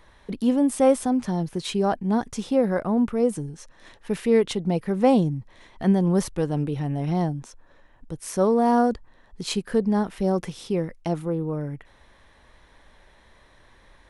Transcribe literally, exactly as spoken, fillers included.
would even say sometimes that she ought not to hear her own praises, for fear it should make her vain, and then whisper them behind their hands, but so loud that she could not fail to hear every word.